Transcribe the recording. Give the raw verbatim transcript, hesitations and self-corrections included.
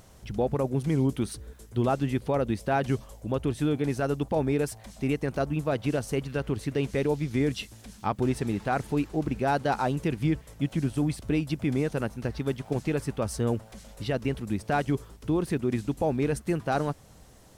futebol por alguns minutos. Do lado de fora do estádio, uma torcida organizada do Palmeiras teria tentado invadir a sede da torcida Império Alviverde. A polícia militar foi obrigada a intervir e utilizou spray de pimenta na tentativa de conter a situação. Já dentro do estádio, torcedores do Palmeiras tentaram